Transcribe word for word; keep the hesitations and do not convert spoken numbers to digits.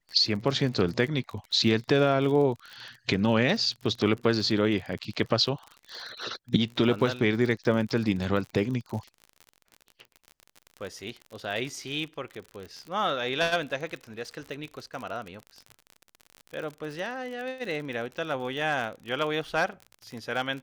cien por ciento del técnico. Si él te da algo que no es, pues tú le puedes decir, oye, ¿aquí qué pasó? Y tú le puedes Ándale. pedir directamente el dinero al técnico. Pues sí, o sea, ahí sí, porque pues, no, ahí la ventaja que tendría es que el técnico es camarada mío, pues. Pero pues ya, ya veré, mira, ahorita la voy a, yo la voy a usar, sinceramente,